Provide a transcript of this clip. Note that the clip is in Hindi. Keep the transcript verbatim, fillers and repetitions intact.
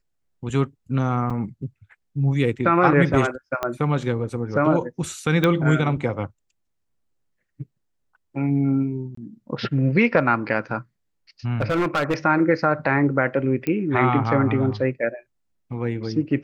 वो जो मूवी आई थी समझ गए, आर्मी समझ बेस्ड। गए, समझ समझ गए होगा, समझ गए समझ तो गए। उस सनी देओल की मूवी का नाम हाँ। क्या था? हम्म, उस मूवी का नाम क्या था? हम्म। असल में पाकिस्तान के साथ टैंक बैटल हुई थी हाँ हाँ हाँ नाइनटीन सेवेंटी वन, हाँ, सही कह रहे हैं। वही वही। उसी की